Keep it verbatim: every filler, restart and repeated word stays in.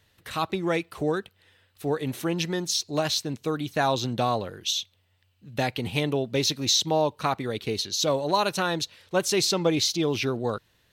copyright court for infringements less than thirty thousand dollars that can handle basically small copyright cases. So a lot of times, let's say somebody steals your work.